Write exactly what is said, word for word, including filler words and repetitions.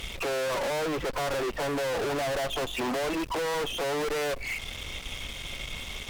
que hoy se está realizando un abrazo simbólico sobre